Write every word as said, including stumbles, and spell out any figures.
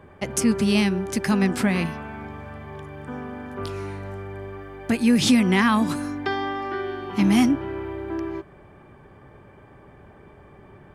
at two p.m. to come and pray. But you're here now. Amen.